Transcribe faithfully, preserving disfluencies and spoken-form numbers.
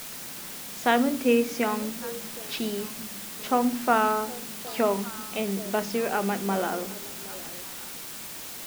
Simon Tay Seong Chee, Chong Fah Cheong and Bashir Ahmad Mallal.